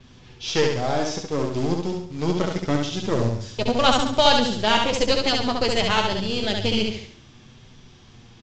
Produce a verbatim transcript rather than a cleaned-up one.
chegar esse produto no traficante de drogas. E a população pode ajudar, percebeu que tem alguma coisa errada ali naquele